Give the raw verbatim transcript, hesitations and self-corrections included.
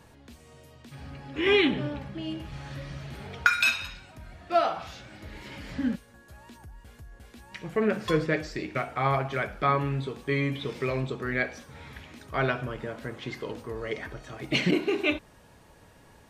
Mmm. Me. Gosh. I find that so sexy. Like, ah, do you like bums or boobs or blondes or brunettes? I love my girlfriend. She's got a great appetite.